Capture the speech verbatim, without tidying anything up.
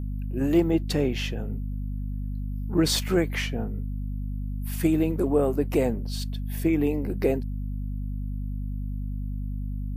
limitation, restriction, feeling the world against, feeling against